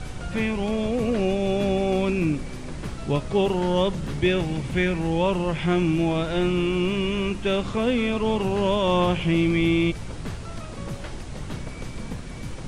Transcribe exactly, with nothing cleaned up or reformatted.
وقل رب اغفر وارحم وأنت خير الراحمين.